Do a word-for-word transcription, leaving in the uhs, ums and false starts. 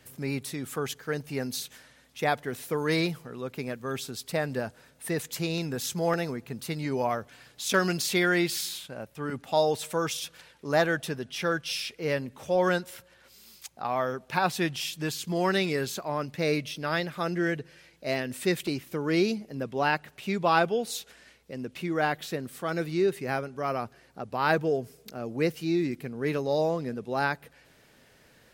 With me to First Corinthians chapter three. We're looking at verses ten to fifteen this morning. We continue our sermon series uh, through Paul's first letter to the church in Corinth. Our passage this morning is on page nine hundred fifty-three in the black pew Bibles, in the pew racks in front of you. If you haven't brought a, a Bible uh, with you, you can read along in the black